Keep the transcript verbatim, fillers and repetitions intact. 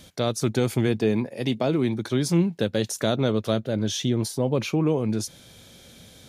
Dazu dürfen wir den Eddie Balduin begrüßen. Der Berchtesgadener betreibt eine Ski- und Snowboard-Schule und ist